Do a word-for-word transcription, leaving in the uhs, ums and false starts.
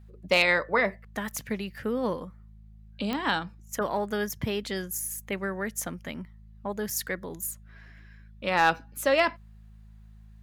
their work. That's pretty cool. Yeah. So all those pages, they were worth something. All those scribbles. Yeah. So yeah.